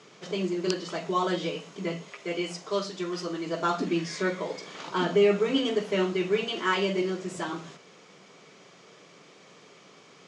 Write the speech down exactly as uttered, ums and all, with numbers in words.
things in villages like Walaje that, that is close to Jerusalem and is about to be encircled. Uh, they are bringing in the film, they bring in Aya Deniltisam,